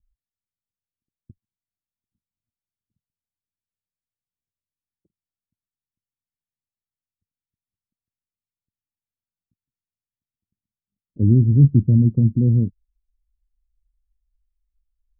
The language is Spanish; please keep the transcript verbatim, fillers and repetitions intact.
Oye, eso se escucha muy complejo.